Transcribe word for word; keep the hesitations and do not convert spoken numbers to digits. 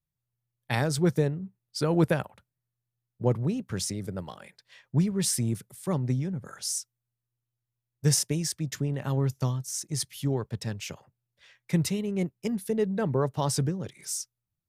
As within, so without. What we perceive in the mind, we receive from the universe. The space between our thoughts is pure potential, containing an infinite number of possibilities.